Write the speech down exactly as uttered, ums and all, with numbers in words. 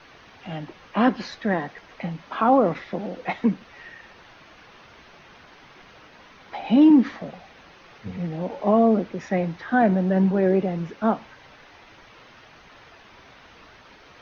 and abstract and powerful and painful, you know, all at the same time, and then where it ends up.